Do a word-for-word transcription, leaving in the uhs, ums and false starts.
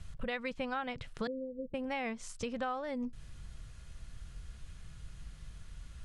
put everything on it, fling everything there, stick it all in.